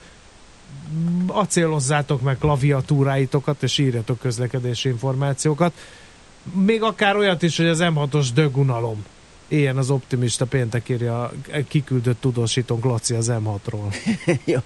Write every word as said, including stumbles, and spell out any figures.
acélozzátok meg klaviatúráitokat, és írjatok közlekedési információkat. Még akár olyat is, hogy az em hatos dögunalom. Ilyen az optimista péntek, írja kiküldött tudósítónk Laci az em hatról. Jó,